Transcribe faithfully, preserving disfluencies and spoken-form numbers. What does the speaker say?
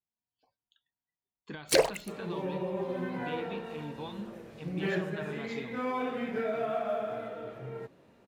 Tras esta cita doble, David e Yvonne empiezan una relación.